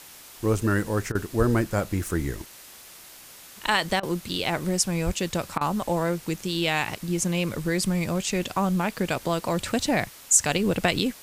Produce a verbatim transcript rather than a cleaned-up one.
Rosemary Orchard, where might that be for you? Uh, that would be at rosemary orchard dot com or with the uh, username Rosemary Orchard on micro dot blog or Twitter. Scotty, what about you?